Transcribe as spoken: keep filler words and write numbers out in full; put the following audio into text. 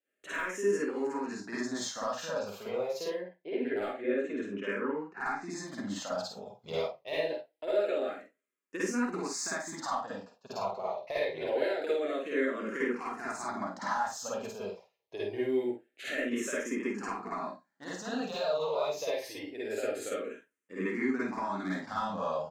taxes and overall just business structure as a freelancer, in your documentary just in general, tax season can be stressful. Yeah. And I'm not gonna lie, this is not the most sexy topic to talk about. Hey, you know, we're not going up here on a creative podcast talking about tax like it's the, the new, trendy, sexy thing to talk about. It's gonna get a little unsexy in this episode. And if you've been following the main combo,